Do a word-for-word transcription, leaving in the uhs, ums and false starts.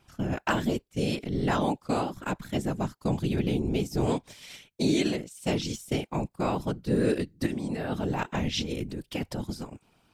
euh, arrêté, là encore, après avoir cambriolé une maison. Il s'agissait encore de deux mineurs, là âgés de quatorze ans.